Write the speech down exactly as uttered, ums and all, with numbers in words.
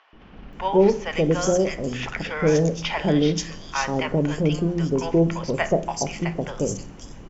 Both Seneca and structural challenges are dampening the growth prospects of these sectors.